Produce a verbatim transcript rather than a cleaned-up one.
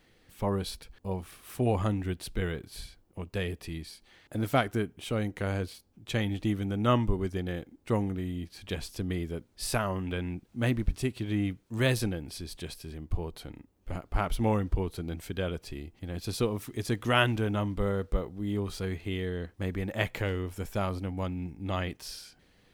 forest of four hundred spirits or deities. And the fact that Shoyinka has changed even the number within it strongly suggests to me that sound and maybe particularly resonance is just as important, perhaps more important than fidelity. You know, it's a sort of, it's a grander number, but we also hear maybe an echo of the Thousand and One Nights.